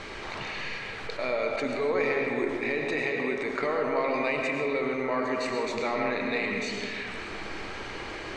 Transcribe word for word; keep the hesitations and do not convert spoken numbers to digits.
Uh, to go ahead with head-to-head with the current model nineteen eleven market's most dominant names.